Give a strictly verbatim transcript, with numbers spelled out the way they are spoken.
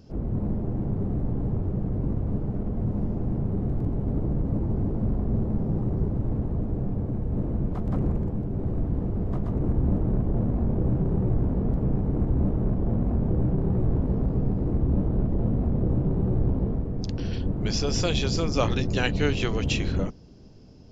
Myslel jsem, že jsem zahlídl nějakého živočicha.